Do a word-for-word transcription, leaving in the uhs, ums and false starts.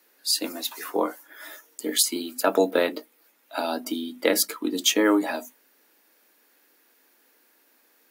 same as before. There's the double bed, uh, the desk with a chair we have